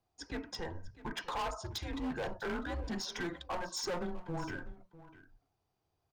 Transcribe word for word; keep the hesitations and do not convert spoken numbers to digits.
Skipton, which constituted an urban district on its southern border.